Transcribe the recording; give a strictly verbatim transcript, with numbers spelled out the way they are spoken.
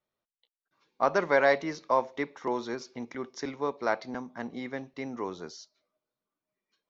Other varieties of dipped roses include silver, platinum, and even tin roses.